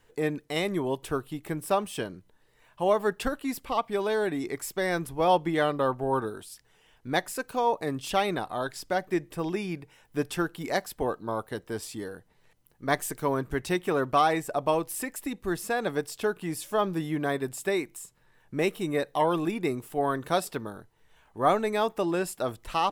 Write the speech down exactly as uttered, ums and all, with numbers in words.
in annual turkey consumption. However, turkey's popularity expands well beyond our borders. Mexico and China are expected to lead the turkey export market this year. Mexico in particular buys about sixty percent of its turkeys from the United States, making it our leading foreign customer. Rounding out the list of top